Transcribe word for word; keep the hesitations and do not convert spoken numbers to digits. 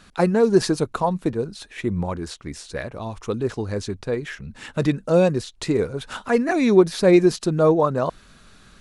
"I know this is a confidence," she modestly said, after a little hesitation, and in earnest tears. "I know you would say this to no one else."